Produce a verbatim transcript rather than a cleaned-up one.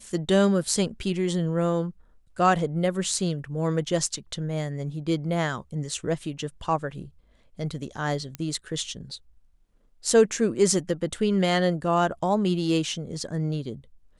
The dome of Saint Peter's in Rome, God had never seemed more majestic to man than he did now in this refuge of poverty and to the eyes of these Christians. So true is it that between man and God all mediation is unneeded.